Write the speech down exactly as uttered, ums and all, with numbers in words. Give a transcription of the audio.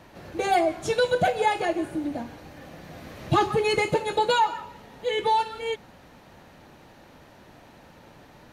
네, 지금부터 이야기하겠습니다. 박정희 대통령 보고 일본